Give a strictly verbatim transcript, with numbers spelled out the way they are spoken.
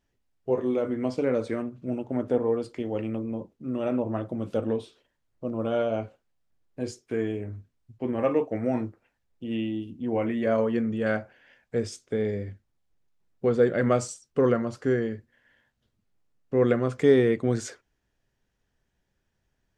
Por la misma aceleración, uno comete errores que igual y no, no, no era normal cometerlos, o no era, este, pues no era lo común. Y igual y ya hoy en día, este, pues hay, hay más problemas que, problemas que, ¿cómo se dice?